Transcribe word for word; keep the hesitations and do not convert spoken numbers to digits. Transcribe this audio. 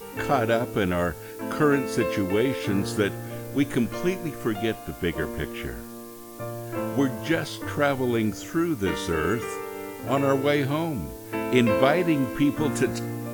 caught up in our current situations that we completely forget the bigger picture. We're just traveling through this earth on our way home, inviting people to